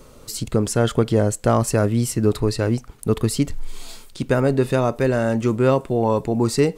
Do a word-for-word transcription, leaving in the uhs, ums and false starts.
Sites comme ça, je crois qu'il y a Star Service et d'autres services, d'autres sites qui permettent de faire appel à un jobber pour, pour bosser.